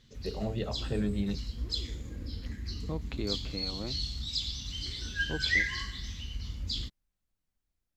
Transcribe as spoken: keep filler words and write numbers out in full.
Et on vit après le dîner. Ok, ok, ouais. Ok.